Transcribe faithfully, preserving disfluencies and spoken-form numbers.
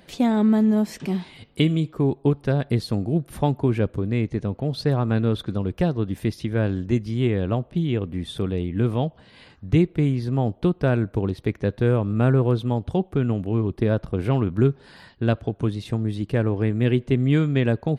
Pierre Manosque. Emiko Ota et son groupe franco-japonais étaient en concert à Manosque dans le cadre du festival dédié à l'Empire du Soleil Levant. Dépaysement total pour les spectateurs, malheureusement trop peu nombreux au théâtre Jean le Bleu. La proposition musicale aurait mérité mieux, mais la confusion